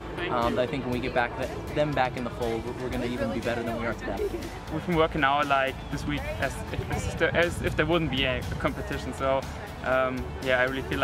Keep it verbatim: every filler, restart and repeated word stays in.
Um, I think when we get back them back in the fold, we're, we're going to even be better than we are today. We've been working out like this week as if, as if there wouldn't be a competition. So um, yeah, I really feel like